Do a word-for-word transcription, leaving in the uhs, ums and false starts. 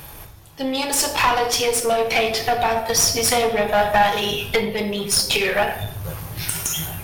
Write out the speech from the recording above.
The municipality is located above the Suze River valley in the Venice Jura.